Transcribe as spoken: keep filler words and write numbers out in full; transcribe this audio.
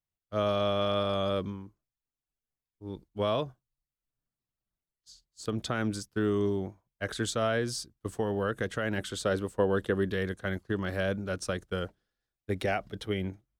Um, well, sometimes it's through exercise before work. I try and exercise before work every day to kind of clear my head. And that's like the, the gap between